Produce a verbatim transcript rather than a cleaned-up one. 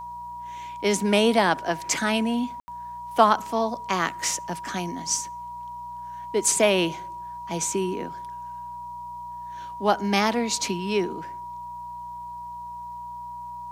It is made up of tiny, thoughtful acts of kindness that say, I see you. What matters to you